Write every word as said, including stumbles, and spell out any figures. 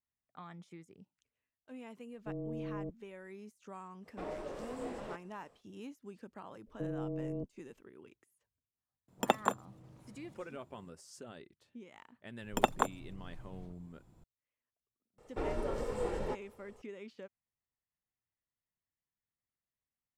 on Choosy? I mean, I think if we had very strong conviction behind that piece, we could probably put it up in two to three weeks. Wow. Did you put it up on the site? Yeah. And then it would be in my home. Depends on if you want to pay for two-day shipping.